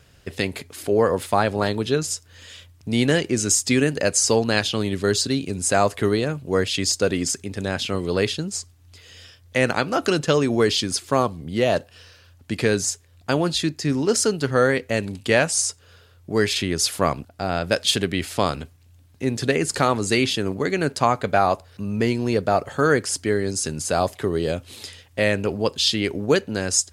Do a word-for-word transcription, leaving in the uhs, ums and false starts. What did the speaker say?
I think, four or five languages. Nina is a student at Seoul National University in South Korea, where she studies international relations. And I'm not going to tell you where she's from yet, because I want you to listen to her and guess where she is from. Uh, that should be fun. In today's conversation, we're going to talk about mainly about her experience in South Korea and what she witnessed